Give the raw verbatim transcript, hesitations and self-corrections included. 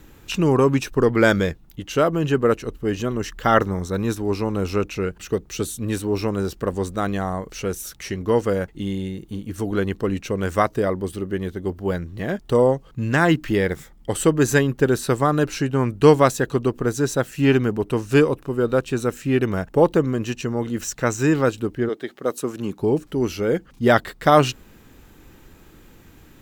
zaczną robić problemy i trzeba będzie brać odpowiedzialność karną za niezłożone rzeczy, na przykład przez niezłożone ze sprawozdania przez księgowe i, i, i w ogóle niepoliczone waty albo zrobienie tego błędnie, to najpierw osoby zainteresowane przyjdą do was jako do prezesa firmy, bo to wy odpowiadacie za firmę. Potem będziecie mogli wskazywać dopiero tych pracowników, którzy jak każdy